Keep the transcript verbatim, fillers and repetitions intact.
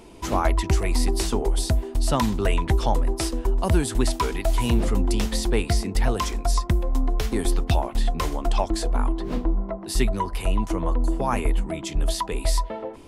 tried to trace its source. Some blamed comets, others whispered it came from deep space intelligence. Here's the part no one talks about. The signal came from a quiet region of space,